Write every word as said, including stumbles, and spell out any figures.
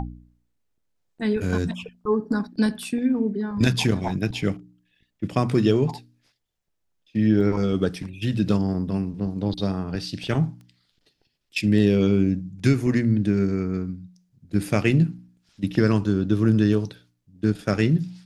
Un Euh, tu- yaourt na- nature ou bien. Nature, ouais, nature. Tu prends un pot de yaourt, tu, euh, bah, tu le vides dans, dans, dans- dans un récipient, tu mets euh, deux volumes de, de farine, l'équivalent de deux volumes de yaourt de farine,